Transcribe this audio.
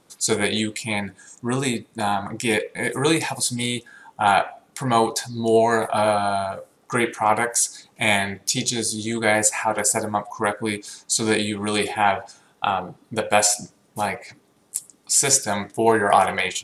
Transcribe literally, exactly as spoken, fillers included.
so that you can really um, get, it really helps me uh, promote more uh, great products and teaches you guys how to set them up correctly so that you really have um, the best like system for your automation.